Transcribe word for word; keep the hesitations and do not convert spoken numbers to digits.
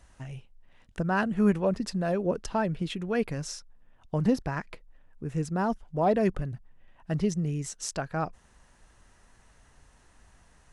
The man who had wanted to know what time he should wake us, on his back, with his mouth wide open and his knees stuck up.